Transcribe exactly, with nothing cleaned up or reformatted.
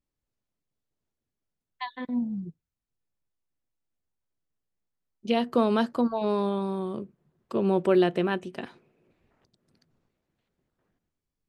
Ah. Ya es como más como como por la temática.